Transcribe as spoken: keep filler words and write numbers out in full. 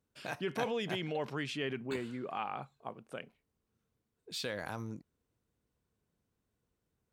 You'd probably be more appreciated where you are, I would think. Sure, I'm